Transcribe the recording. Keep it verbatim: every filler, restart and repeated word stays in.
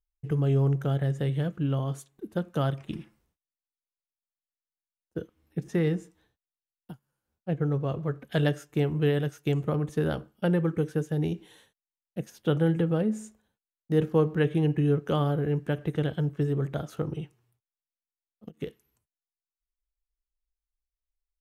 into my own car as I have lost the car key. So it says, I don't know what, what Alex came where Alex came from. It says I'm unable to access any external device. Therefore, breaking into your car is impractical and unfeasible task for me. Okay.